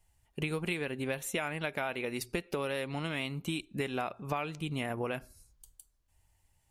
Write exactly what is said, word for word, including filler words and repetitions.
Ricoprì per diversi anni la carica di ispettore ai monumenti della Val di Nievole.